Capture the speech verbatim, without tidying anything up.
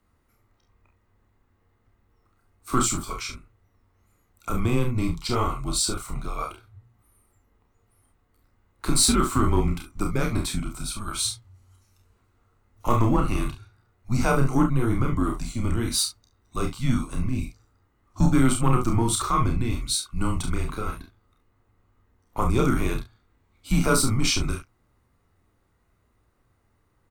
First reflection. A man named John was sent from God. Consider for a moment the magnitude of this verse. On the one hand, we have an ordinary member of the human race, like you and me, who bears one of the most common names known to mankind. On the other hand, he has a mission that